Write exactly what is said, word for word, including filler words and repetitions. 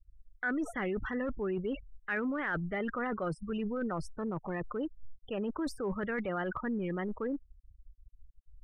আমি চাৰিওফালৰ পৰিৱেশ আৰু মই আপডাল কৰা গছপুলিবোৰ নষ্ট নকৰাকৈ কেনেকৈ চৌহদৰ দেৱালখন নিৰ্মাণ কৰিম?